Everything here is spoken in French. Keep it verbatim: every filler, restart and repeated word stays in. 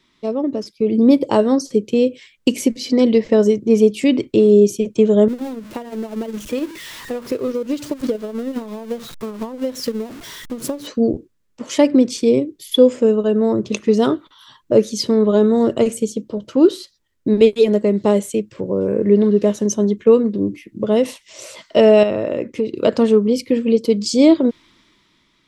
avant parce que limite avant c'était exceptionnel de faire des des études et c'était vraiment pas la normalité. Alors qu'aujourd'hui, je trouve qu'il y a vraiment eu un renvers- un renversement dans le sens où pour chaque métier, sauf euh, vraiment quelques-uns euh, qui sont vraiment accessibles pour tous, mais il n'y en a quand même pas assez pour euh, le nombre de personnes sans diplôme. Donc bref, Euh, que... attends, j'ai oublié ce que je voulais te dire.